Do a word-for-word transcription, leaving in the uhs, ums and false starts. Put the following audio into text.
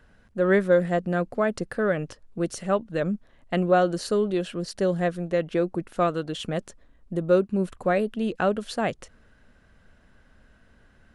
The river had now quite a current, which helped them, and while the soldiers were still having their joke with Father De Smet, the boat moved quietly out of sight.